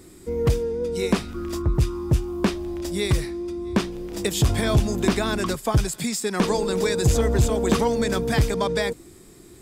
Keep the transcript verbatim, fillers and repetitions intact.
Yeah, yeah. If Chappelle moved to Ghana to find his peace, then I'm rolling where the service always roaming. I'm packing my bag.